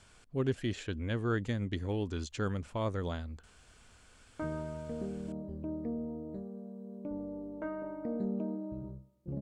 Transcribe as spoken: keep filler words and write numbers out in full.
What if he should never again behold his German fatherland?